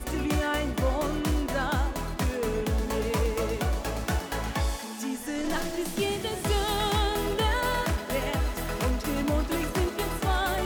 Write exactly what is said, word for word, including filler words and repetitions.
wie ein Wunder für mich. Diese Nacht ist jede Sünde wert und im Mondlicht sind wir zwei.